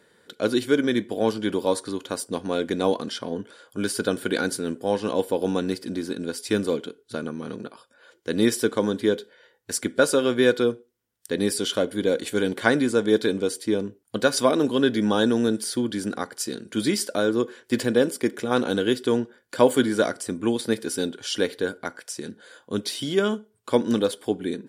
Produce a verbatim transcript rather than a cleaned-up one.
Also ich würde mir die Branchen, die du rausgesucht hast, nochmal genau anschauen und liste dann für die einzelnen Branchen auf, warum man nicht in diese investieren sollte, seiner Meinung nach. Der nächste kommentiert, es gibt bessere Werte. Der nächste schreibt wieder, ich würde in keinen dieser Werte investieren. Und das waren im Grunde die Meinungen zu diesen Aktien. Du siehst also, die Tendenz geht klar in eine Richtung, kaufe diese Aktien bloß nicht, es sind schlechte Aktien. Und hier kommt nun das Problem.